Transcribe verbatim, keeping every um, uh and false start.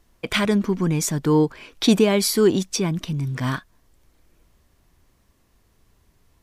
다른 부분에서도 기대할 수 있지 않겠는가?